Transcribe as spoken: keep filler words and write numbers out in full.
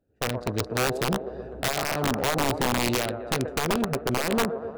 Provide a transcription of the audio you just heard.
France are just awesome. Um, I'm using the uh, ten twenty at the moment.